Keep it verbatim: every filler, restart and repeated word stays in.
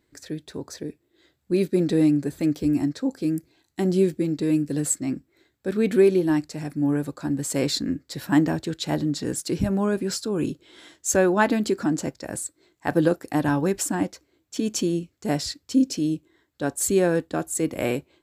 through talk through. We've been doing the thinking and talking, and you've been doing the listening. But we'd really like to have more of a conversation, to find out your challenges, to hear more of your story. So why don't you contact us? Have a look at our website, t t dash t t dot co dot z a,